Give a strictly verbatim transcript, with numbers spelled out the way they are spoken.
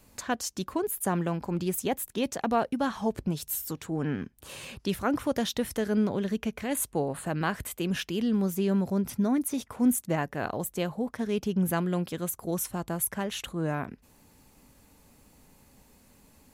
hat die Kunstsammlung, um die es jetzt geht, aber überhaupt nichts zu tun. Die Frankfurter Stifterin Ulrike Crespo vermacht dem Städel-Museum rund neunzig Kunstwerke aus der hochkarätigen Sammlung ihres Großvaters Karl Ströer.